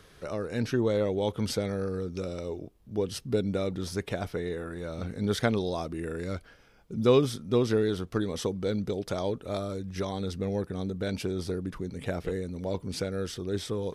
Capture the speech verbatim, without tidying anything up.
Our entryway, our welcome center, the what's been dubbed as the cafe area, and just kind of the lobby area. Those those areas have pretty much all been built out. Uh, John has been working on the benches there between the cafe and the welcome center, so they still